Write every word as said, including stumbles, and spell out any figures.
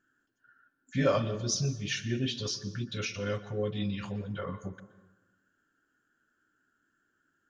Wir alle wissen, wie schwierig das Gebiet der Steuerkoordinierung in der Europäischen